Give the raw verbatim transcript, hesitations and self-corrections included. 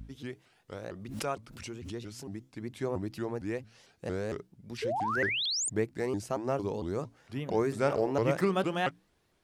Peki e, bitti artık bu çocuk yaşasın, bitti bitiyor mu bitiyor mu diye e, bu şekilde bekleyen insanlar da oluyor. O yüzden onlara yıkılmadım ya.